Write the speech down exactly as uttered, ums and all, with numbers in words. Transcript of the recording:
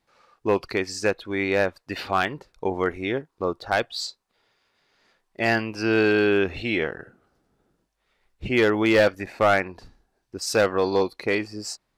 load cases that we have defined over here, load types. And uh, here, here we have defined the several load cases